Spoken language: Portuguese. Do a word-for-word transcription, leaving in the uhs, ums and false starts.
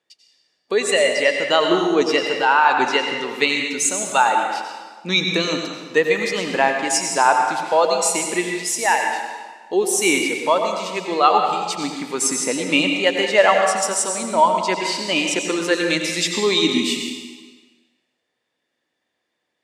Pois é, dieta da lua, dieta da água, dieta do vento, são várias. No entanto, devemos lembrar que esses hábitos podem ser prejudiciais, ou seja, podem desregular o ritmo em que você se alimenta e até gerar uma sensação enorme de abstinência pelos alimentos excluídos.